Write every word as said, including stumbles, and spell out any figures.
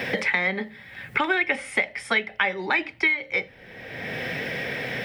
A ten, probably like a six. Like, I liked it. It